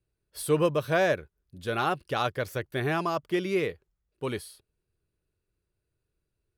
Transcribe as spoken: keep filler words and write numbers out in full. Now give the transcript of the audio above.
صبح بخیر، جناب۔ کیا کر سکتے ہیں ہم آپ کے لیے؟ (پولیس)